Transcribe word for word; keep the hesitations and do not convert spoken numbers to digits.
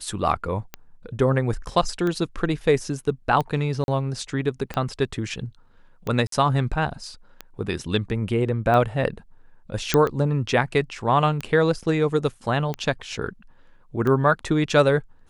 Sulaco, adorning with clusters of pretty faces the balconies along the street of the Constitution, when they saw him pass, with his limping gait and bowed head, a short linen jacket drawn on carelessly over the flannel check shirt, would remark to each other,